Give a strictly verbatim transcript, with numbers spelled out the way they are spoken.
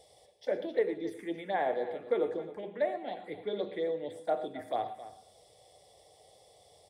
Cioè tu devi discriminare tra quello che è un problema e quello che è uno stato di fatto.